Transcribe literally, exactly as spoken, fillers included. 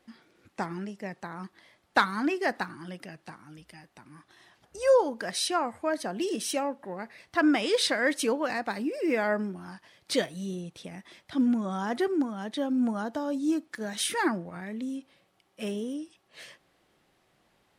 当里个当，当里个当里个当里个当。有个小伙叫李小国，他没事儿就爱把鱼儿摸。这一天，他摸着摸着，摸到一个漩涡里，哎，